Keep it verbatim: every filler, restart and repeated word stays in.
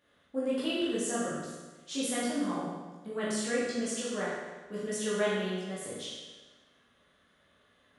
When they came to the suburbs, she sent him home and went straight to Mister Brett with Mister Redmain's message.